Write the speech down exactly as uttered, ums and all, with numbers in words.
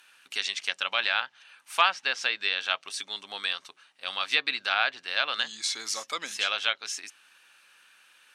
que a gente quer trabalhar, faz dessa ideia já para o segundo momento, é uma viabilidade dela, né? Isso, exatamente. Se ela já... Se,